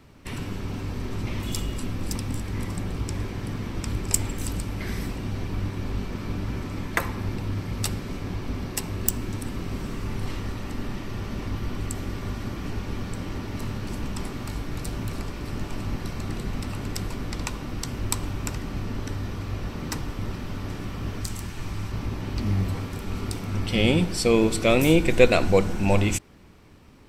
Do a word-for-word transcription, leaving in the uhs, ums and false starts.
Okay, so sekarang ni kita nak modify